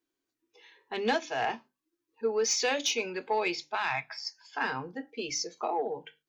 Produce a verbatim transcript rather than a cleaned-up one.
Another, who was searching the boys' bags, found the piece of gold.